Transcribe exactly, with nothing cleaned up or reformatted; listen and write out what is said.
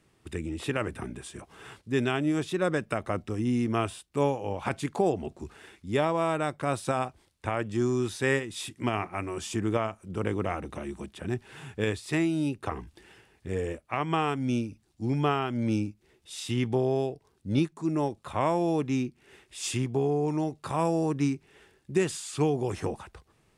的に調べたんですよ。で何を調べたかと言いますとはちこうもく、柔らかさ、多重性、まああの汁がどれぐらいあるかいうこっちゃね、えー、繊維感、えー、甘み、うまみ、脂肪、肉の香り、脂肪の香りで総合評価と。